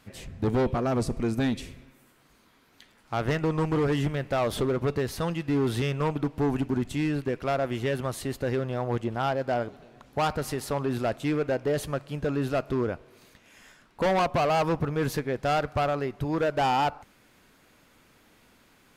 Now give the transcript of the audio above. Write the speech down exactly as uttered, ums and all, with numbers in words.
Devolvo a palavra, senhor presidente. Havendo o número regimental sobre a proteção de Deus e em nome do povo de Buritis, declaro a vigésima sexta reunião ordinária da quarta sessão legislativa da décima quinta legislatura. Com a palavra o primeiro secretário para a leitura da ata.